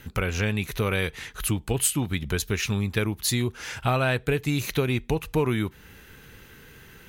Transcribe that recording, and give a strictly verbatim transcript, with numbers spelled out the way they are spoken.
pre ženy, ktoré chcú podstúpiť bezpečnú interrupciu, ale aj pre tých, ktorí podporujú